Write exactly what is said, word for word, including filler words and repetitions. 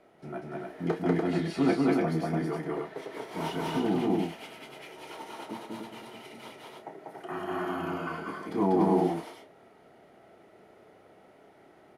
Nie będzie rysunek, to jest pani zrobiła. Tu. Tu.